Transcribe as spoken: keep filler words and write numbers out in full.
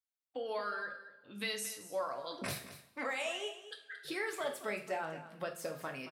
for this world. Right? Here's Let's Break Down what's so funny.